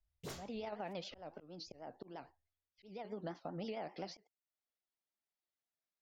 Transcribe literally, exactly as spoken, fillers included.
Maria va néixer a la província de Tula, filla d'una família de classe treballadora.